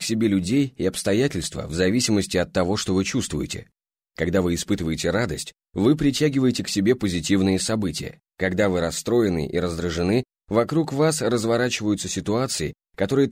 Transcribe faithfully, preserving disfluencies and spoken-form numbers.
к себе людей и обстоятельства в зависимости от того, что вы чувствуете. Когда вы испытываете радость, вы притягиваете к себе позитивные события. Когда вы расстроены и раздражены, вокруг вас разворачиваются ситуации, которые